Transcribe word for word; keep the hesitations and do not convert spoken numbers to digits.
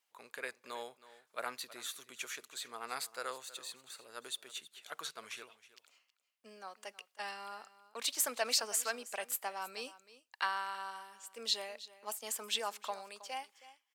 konkrétnou v rámci tej služby, čo všetko si mala na starosť, čo si musela zabezpečiť? Ako sa tam žilo? No, tak uh, určite som tam išla so svojimi predstavami a s tým, že vlastne ja som žila v komunite